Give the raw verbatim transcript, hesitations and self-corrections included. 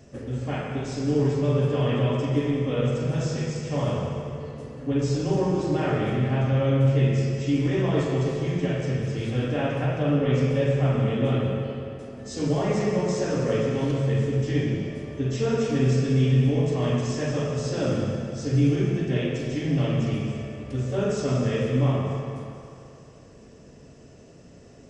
The fact that Sonora's mother died after giving birth to her sixth child. When Sonora was married and had her own kids, she realized what a huge activity her dad had done raising their family alone. So why is it not celebrated on the fifth of June? The church minister needed more time to set up the sermon, so he moved the date to June nineteenth, the third Sunday of the month.